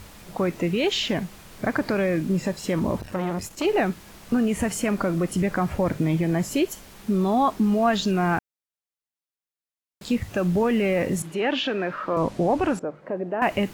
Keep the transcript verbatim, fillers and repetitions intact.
какой-то вещи, да, которые не совсем в твоем стиле, ну, не совсем как бы тебе комфортно ее носить, но можно каких-то более сдержанных образов, когда это